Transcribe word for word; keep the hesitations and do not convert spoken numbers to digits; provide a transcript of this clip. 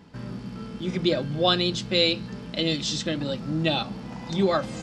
You could be at one H P, and it's just going to be like, no, you are